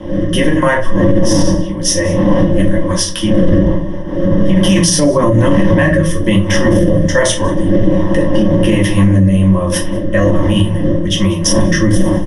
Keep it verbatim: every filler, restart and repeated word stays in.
Given my promise, he would say, and I must keep it. He became so well known in Mecca for being truthful and trustworthy that people gave him the name of El Amin, which means untruthful.